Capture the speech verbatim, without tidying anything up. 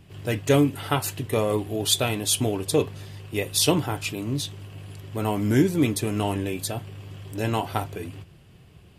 They don't have to go or stay in a smaller tub. Yet some hatchlings, when I move them into a nine litre, they're not happy.